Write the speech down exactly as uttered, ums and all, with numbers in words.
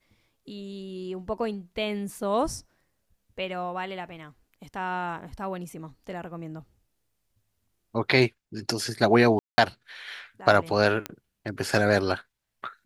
y un poco intensos, pero vale la pena. Está, está buenísimo, te la recomiendo. Ok, entonces la voy a buscar para Dale. poder empezar a verla.